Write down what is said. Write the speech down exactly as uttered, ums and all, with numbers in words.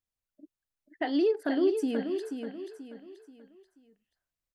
خليه خلوه يطير.